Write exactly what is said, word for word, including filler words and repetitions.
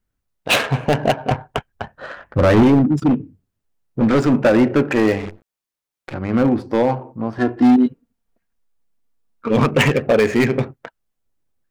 Por ahí un, resu- un resultadito que, que a mí me gustó, no sé a ti cómo te haya parecido.